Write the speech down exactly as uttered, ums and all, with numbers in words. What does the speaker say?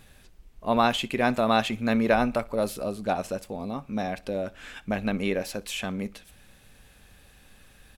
a másik iránt, a másik nem iránt, akkor az, az gáz lett volna, mert, mert nem érezhet semmit.